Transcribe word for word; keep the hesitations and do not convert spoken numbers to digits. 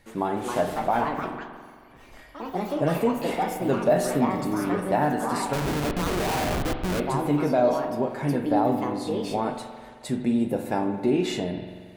mindset vibrant. But I think the best thing to do with that is to start right? To think about what kind of values you want to be the foundation